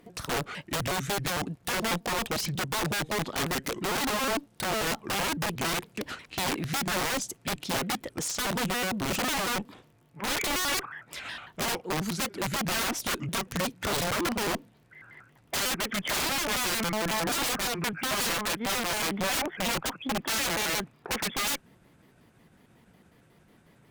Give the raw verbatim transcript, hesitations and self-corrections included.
et de vue de, de rencontres, aussi de bonnes rencontres avec Laurent Thomas, Laurent Béguet, qui est vidéaste et qui habite Saint-Brieuc. Bonjour Laurent. Bonjour. Alors, vous êtes vidéaste depuis quand même? Euh, depuis tout à l'heure, mon langage est un peu plus, on va dire, différent, c'est encore plus professionnel.